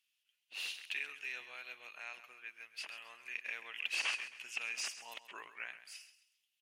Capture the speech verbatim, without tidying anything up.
Still, the available algorithms are only able to synthesize small programs.